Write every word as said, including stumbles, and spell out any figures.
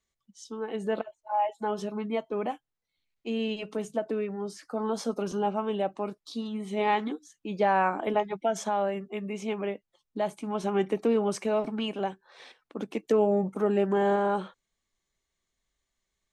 Es, una, es de raza Schnauzer miniatura y pues la tuvimos con nosotros en la familia por quince años y ya el año pasado, en, en diciembre, lastimosamente tuvimos que dormirla porque tuvo un problema